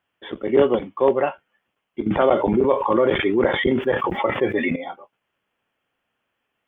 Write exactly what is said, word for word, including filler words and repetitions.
En su periodo en Cobra pintaba con vivos colores figuras simples con fuertes delineados.